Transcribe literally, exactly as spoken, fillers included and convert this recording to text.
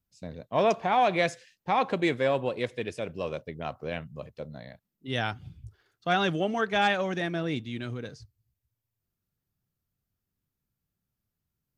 Although Powell, I guess Powell could be available if they decide to blow that thing up, but they haven't like done that yet. Yeah. So I only have one more guy over the M L E. Do you know who it is?